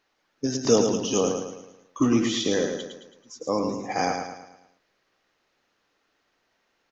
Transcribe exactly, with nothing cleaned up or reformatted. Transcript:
This double joy, grief shared, is only half.